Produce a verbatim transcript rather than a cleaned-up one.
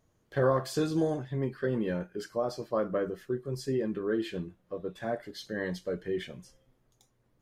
Paroxysmal hemicrania is classified by the frequency and duration of attacks experienced by patients.